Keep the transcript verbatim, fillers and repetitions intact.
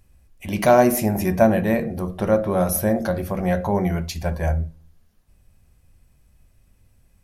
Elikagai-zientzietan ere doktoratua zen Kaliforniako Unibertsitatean.